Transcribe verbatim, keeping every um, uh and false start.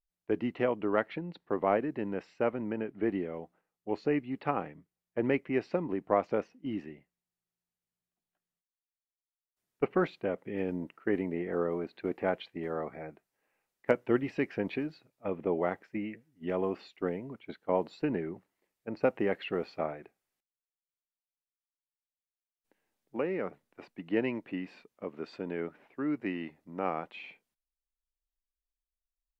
The detailed directions provided in this seven minute video will save you time and make the assembly process easy. The first step in creating the arrow is to attach the arrowhead. Cut thirty-six inches of the waxy yellow string, which is called sinew, and set the extra aside. Lay a, this beginning piece of the sinew through the notch